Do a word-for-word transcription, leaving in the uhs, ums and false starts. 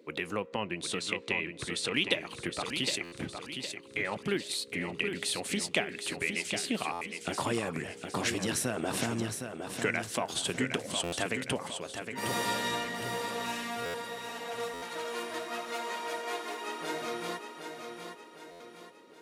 Au développement d'une société plus solidaire, tu participes, et en plus, d'une déduction fiscale, tu bénéficieras. Incroyable, quand je vais dire ça à ma femme, que la force du don soit avec toi, soit avec toi.